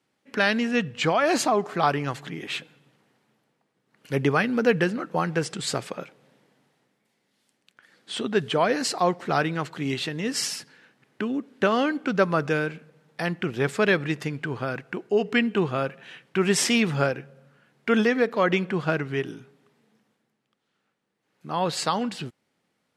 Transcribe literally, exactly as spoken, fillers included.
plan is a joyous outflowering of creation. The Divine Mother does not want us to suffer. So the joyous outflowering of creation is to turn to the Mother and to refer everything to her, to open to her, to receive her, to live according to her will. Now sounds